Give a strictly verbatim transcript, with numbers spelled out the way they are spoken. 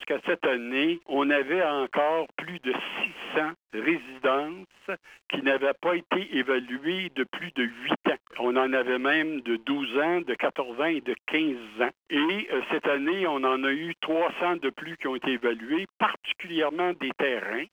qu'à cette année, on avait encore plus de six cents résidences qui n'avaient pas été évaluées de plus de huit ans. On en avait même de douze ans, de quatorze ans et de quinze ans. Et euh, cette année, on en a eu trois cents de plus qui ont été évalués, particulièrement des terrains.